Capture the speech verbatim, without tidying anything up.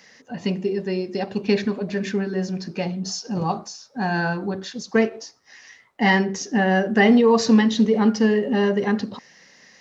I think the, the, the application of augential realism to games a lot, uh, which is great. And uh, then you also mentioned the anti, uh, the anti